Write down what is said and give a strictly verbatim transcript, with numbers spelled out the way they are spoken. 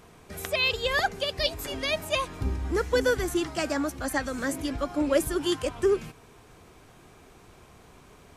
¿En serio? ¡Qué coincidencia! No puedo decir que hayamos pasado más tiempo con Uesugi que tú.